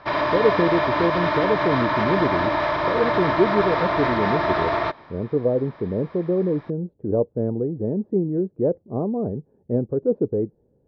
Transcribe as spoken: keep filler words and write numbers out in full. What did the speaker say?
dedicated to serving California communities by offering digital equity initiatives and providing financial donations to help families and seniors get online and participate